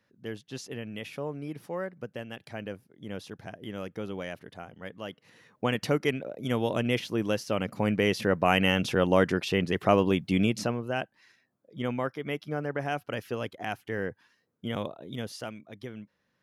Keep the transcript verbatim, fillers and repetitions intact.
there's just an initial need for it, but then that kind of, you know, surpass, you know, like goes away after time, right? Like when a token, you know, will initially list on a Coinbase or a Binance or a larger exchange, they probably do need some of that, you know, market making on their behalf. But I feel like after, you know, you know, some a given